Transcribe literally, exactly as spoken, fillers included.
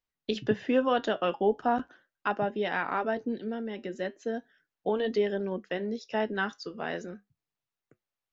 Ich befürworte Europa, aber wir erarbeiten immer mehr Gesetze, ohne deren Notwendigkeit nachzuweisen.